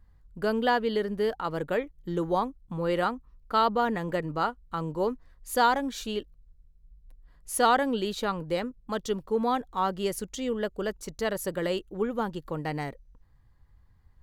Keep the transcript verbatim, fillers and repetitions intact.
கங்லாவிலிருந்து அவர்கள் லுவாங், மொய்ராங், காபா நங்கன்பா, அங்கோம், சாரங் ஷீல் சாரங் லீஷாங்தெம் மற்றும் குமான் ஆகிய சுற்றியுள்ள குலச் சிற்றரசுகளை உள்வாங்கிக் கொண்டனர்.